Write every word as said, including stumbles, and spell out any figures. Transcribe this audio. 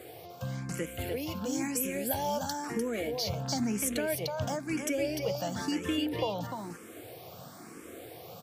The three bears, bears love porridge, and they start, and they start every day, every day with a heaping bowl.